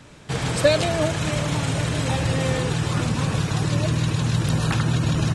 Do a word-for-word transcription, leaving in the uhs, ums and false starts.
Standing